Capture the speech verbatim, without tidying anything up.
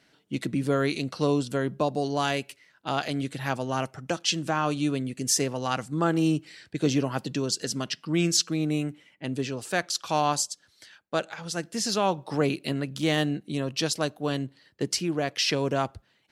You could be very enclosed, very bubble-like, uh, and you could have a lot of production value, and you can save a lot of money because you don't have to do as, as much green screening and visual effects costs. But I was like, this is all great. And again, you know, just like when the T-Rex showed up